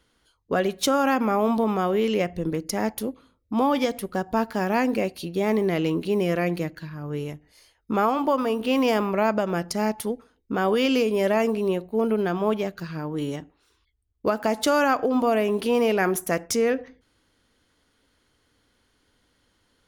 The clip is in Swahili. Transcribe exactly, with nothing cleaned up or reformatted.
Walichora maumbo mawili ya pembe tatu, moja tukapaka rangi ya kijani na lingine rangi ya kahawia. Maumbo mengine ya mraba matatu, mawili yenye rangi nyekundu na moja kahawia. Wakachora umbo lingine la mstatili